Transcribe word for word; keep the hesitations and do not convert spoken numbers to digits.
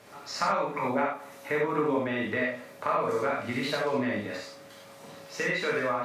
サウコがヘブル語名でパウロがギリシャ語名です。聖書では